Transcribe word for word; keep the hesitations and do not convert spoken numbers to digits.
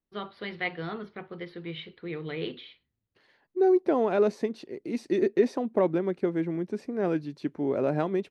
opções veganas para poder substituir o leite? Não, então, ela sente. Esse esse é um problema que eu vejo muito assim nela, de tipo, ela realmente